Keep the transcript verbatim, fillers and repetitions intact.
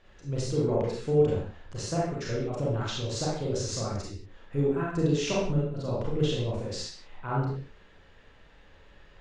Mister Robert Forder, the Secretary of the National Secular Society, who acted as shopman at our publishing office, and